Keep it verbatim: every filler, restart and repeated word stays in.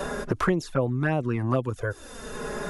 The prince fell madly in love with her.